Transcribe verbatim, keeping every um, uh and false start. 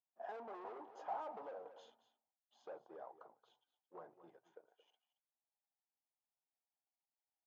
"Emerald tablets," said the alchemist when he had finished.